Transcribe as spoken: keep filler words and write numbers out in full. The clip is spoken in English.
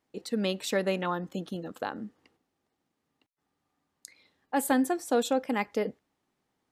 to make sure they know I'm thinking of them. A sense of social connected